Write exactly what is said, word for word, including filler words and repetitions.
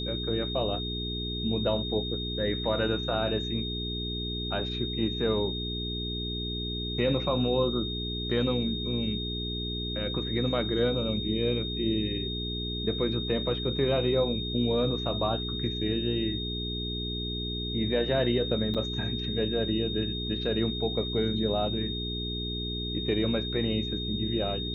é o que eu ia falar. Mudar um pouco daí fora dessa área, assim. Acho que se eu tendo famoso, tendo um, um é, conseguindo uma grana, um dinheiro, e depois do tempo acho que eu tiraria um, um ano sabático que seja e, e viajaria também bastante, viajaria, de, deixaria um pouco as coisas de lado e, e teria uma experiência assim de viagem.